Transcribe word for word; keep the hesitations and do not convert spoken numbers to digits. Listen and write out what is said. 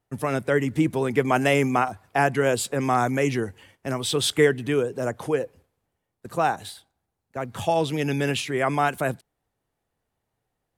in front of thirty people and give my name, my address, and my major. And I was so scared to do it that I quit the class. God calls me into ministry. I might, if I have